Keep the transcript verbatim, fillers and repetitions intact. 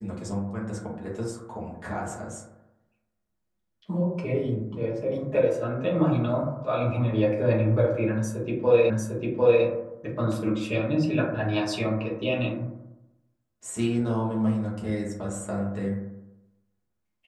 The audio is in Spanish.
sino que son puentes completos con casas. Ok, debe ser interesante. Imagino toda la ingeniería que deben invertir en este tipo de, en este tipo de, de construcciones y la planeación que tienen. Sí, no, me imagino que es bastante.